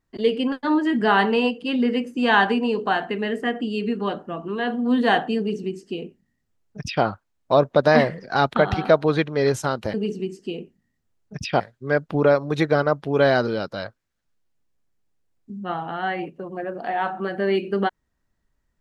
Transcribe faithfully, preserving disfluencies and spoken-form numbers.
लेकिन ना मुझे गाने के लिरिक्स याद ही नहीं हो पाते, मेरे साथ ये भी बहुत प्रॉब्लम है, मैं भूल जाती हूँ बीच बीच के। अच्छा। और पता है आपका ठीक हाँ, अपोजिट मेरे साथ है। बीच बीच के। अच्छा, मैं पूरा मुझे गाना पूरा याद हो जाता है। वाह, ये तो मतलब आप मतलब एक दो